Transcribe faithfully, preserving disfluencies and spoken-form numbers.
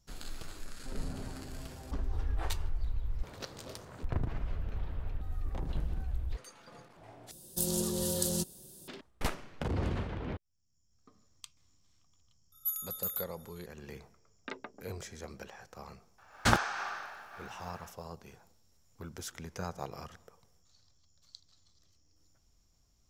بتذكر ابوي قال لي امشي جنب الحيطان والحارة فاضية والبسكليتات على الارض.